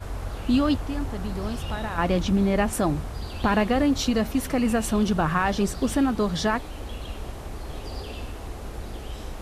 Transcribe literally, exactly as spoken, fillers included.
e oitenta bilhões para a área de mineração. Para garantir a fiscalização de barragens, o senador Jacques